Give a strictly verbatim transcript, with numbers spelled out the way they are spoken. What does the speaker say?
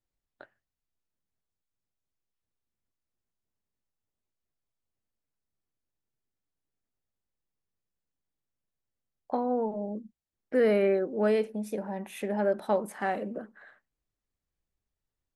哦，对，我也挺喜欢吃它的泡菜的。